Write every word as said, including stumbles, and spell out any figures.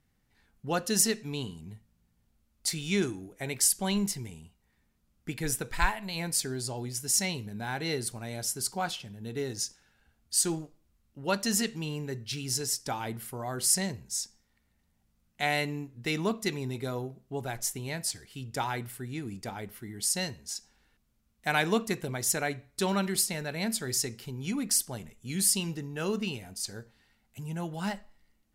What does it mean to you? And explain to me, because the patent answer is always the same. And that is when I ask this question, and it is, so what does it mean that Jesus died for our sins? And they looked at me and they go, well, that's the answer. He died for you. He died for your sins. And I looked at them. I said, I don't understand that answer. I said, can you explain it? You seem to know the answer. And you know what?